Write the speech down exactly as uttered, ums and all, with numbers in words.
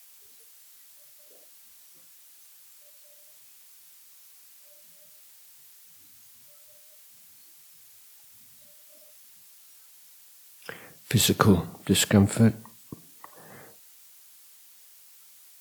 Physical discomfort